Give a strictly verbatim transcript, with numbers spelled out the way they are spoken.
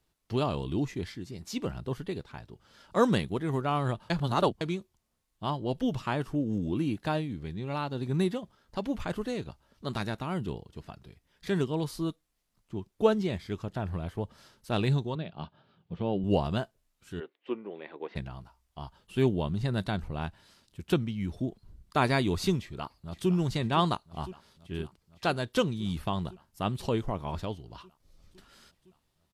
不要有流血事件，基本上都是这个态度。而美国这时候嚷嚷说，哎，我拿到派兵啊，我不排除武力干预委内瑞拉的这个内政，他不排除这个，那大家当然就就反对，甚至俄罗斯就关键时刻站出来说，在联合国内啊，我说我们是尊重联合国宪章的啊，所以我们现在站出来就振臂欲呼，大家有兴趣的，那尊重宪章的啊，就是站在正义一方的，咱们凑一块搞个小组吧。